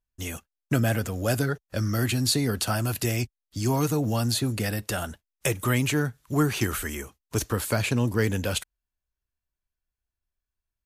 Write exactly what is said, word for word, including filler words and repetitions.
You. No matter the weather, emergency, or time of day, you're the ones who get it done. At Grainger, we're here for you with professional-grade industrial